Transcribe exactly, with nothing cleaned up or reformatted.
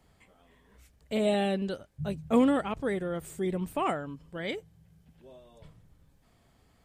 and like owner operator of Freedom Farm, right?